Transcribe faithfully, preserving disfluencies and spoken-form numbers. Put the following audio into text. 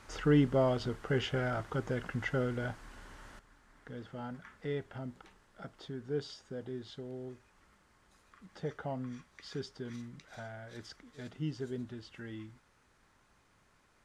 three bars of pressure. I've got that controller, goes via an air pump up to this, that is all Tekon system. Uh, it's adhesive industry